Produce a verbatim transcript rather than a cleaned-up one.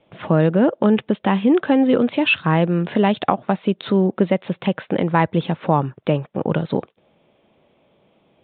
Folge. Und bis dahin können Sie uns ja schreiben, vielleicht auch, was Sie zu Gesetzestexten in weiblicher Form denken oder so.